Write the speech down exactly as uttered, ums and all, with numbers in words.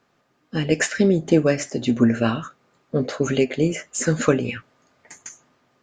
À l'extrémité ouest du boulevard, on trouve l'église Saint-Folien.